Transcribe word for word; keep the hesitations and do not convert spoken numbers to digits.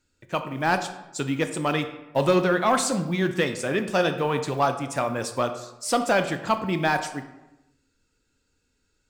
a company match so that you get some money. Although there are some weird things. I didn't plan on going into a lot of detail on this, but sometimes your company match